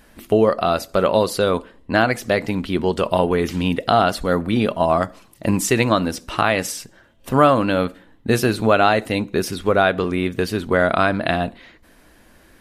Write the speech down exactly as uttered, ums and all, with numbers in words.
for us, but also not expecting people to always meet us where we are and sitting on this pious throne of, this is what I think, this is what I believe, this is where I'm at.